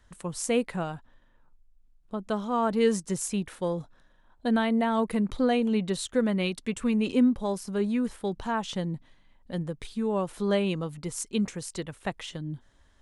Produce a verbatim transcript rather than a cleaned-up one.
forsake her. But the heart is deceitful, and I now can plainly discriminate between the impulse of a youthful passion and the pure flame of disinterested affection.